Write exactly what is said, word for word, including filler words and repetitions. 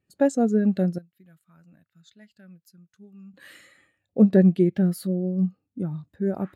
besser sind, dann sind wieder Phasen etwas schlechter mit Symptomen und dann geht das so, ja, peu à